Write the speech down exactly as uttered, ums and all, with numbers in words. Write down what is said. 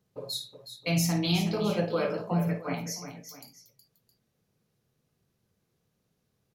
pensamientos o recuerdos con frecuencia.